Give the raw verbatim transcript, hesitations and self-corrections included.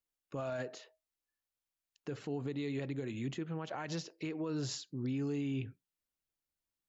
but the full video you had to go to YouTube and watch. I just, it was really